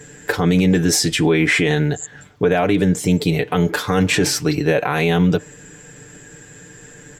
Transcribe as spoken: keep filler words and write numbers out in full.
coming into this situation without even thinking it unconsciously that I am the